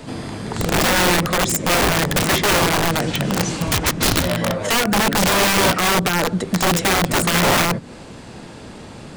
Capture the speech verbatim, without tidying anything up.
And of course, the positional interventions. So that book is really all about detailed design